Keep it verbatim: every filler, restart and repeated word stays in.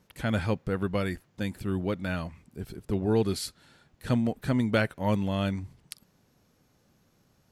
kind of help everybody think through what now. If if the world is come coming back online,